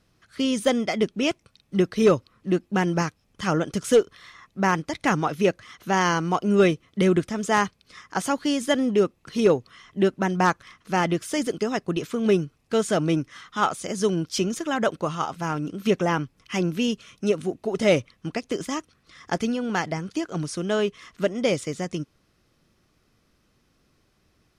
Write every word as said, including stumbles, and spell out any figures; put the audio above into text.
Khi dân đã được biết, được hiểu, được bàn bạc, thảo luận thực sự, bàn tất cả mọi việc và mọi người đều được tham gia. À, sau khi dân được hiểu, được bàn bạc và được xây dựng kế hoạch của địa phương mình, cơ sở mình, họ sẽ dùng chính sức lao động của họ vào những việc làm, hành vi, nhiệm vụ cụ thể một cách tự giác. À, thế nhưng mà đáng tiếc ở một số nơi vẫn để xảy ra tình